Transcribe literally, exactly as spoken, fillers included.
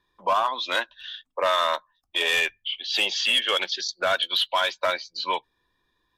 Barros, né, para é, sensível à necessidade dos pais estarem se deslocando